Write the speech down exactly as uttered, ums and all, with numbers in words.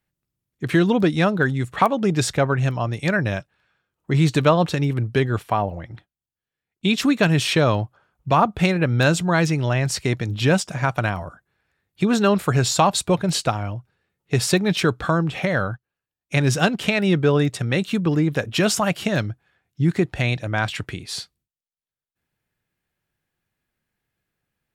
If you're a little bit younger, you've probably discovered him on the internet, where he's developed an even bigger following. Each week on his show, Bob painted a mesmerizing landscape in just a half an hour. He was known for his soft-spoken style, his signature permed hair, and his uncanny ability to make you believe that just like him, you could paint a masterpiece.